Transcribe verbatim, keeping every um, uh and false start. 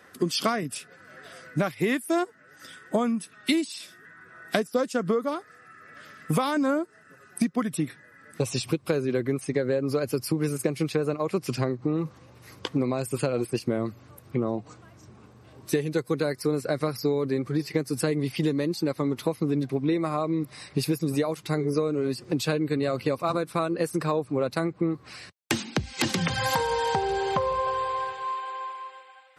und schreit nach Hilfe. Und ich als deutscher Bürger warne die Politik. Dass die Spritpreise wieder günstiger werden. So als Azubi ist es ganz schön schwer, sein Auto zu tanken. Normal ist das halt alles nicht mehr. Genau. Der Hintergrund der Aktion ist einfach so, den Politikern zu zeigen, wie viele Menschen davon betroffen sind, die Probleme haben, nicht wissen, wie sie Auto tanken sollen oder nicht entscheiden können, ja, okay, auf Arbeit fahren, Essen kaufen oder tanken.